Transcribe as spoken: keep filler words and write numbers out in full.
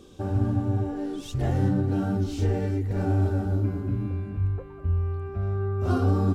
Stand unshaken. Oh,